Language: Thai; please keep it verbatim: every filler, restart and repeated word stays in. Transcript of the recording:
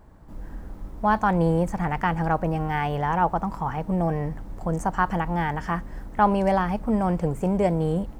ว่าตอนนี้สถานการณ์ทางเราเป็นยังไงแล้วเราก็ต้องขอให้คุณนนท์พ้นสภาพพนักงานนะคะเรามีเวลาให้คุณนนท์ถึงสิ้นเดือนนี้